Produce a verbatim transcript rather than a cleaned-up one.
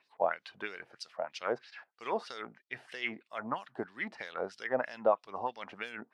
required to do it if it's a franchise. But also, if they are not good retailers, they're going to end up with a whole bunch of in-